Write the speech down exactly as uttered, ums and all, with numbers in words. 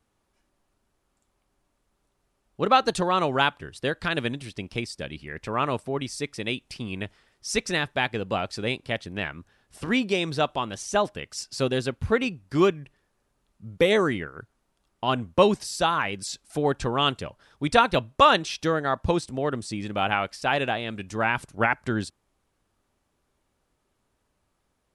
What about the Toronto Raptors? They're kind of an interesting case study here. Toronto forty-six and eighteen, six and a half back of the Bucks, so they ain't catching them. Three games up on the Celtics, so there's a pretty good barrier on both sides for Toronto. We talked a bunch during our post-mortem season about how excited I am to draft Raptors